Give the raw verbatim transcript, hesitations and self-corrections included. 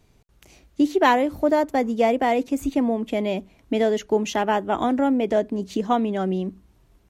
یکی برای خودت و دیگری برای کسی که ممکنه مدادش گم شود و آن را مداد نیکی ها می نامیم.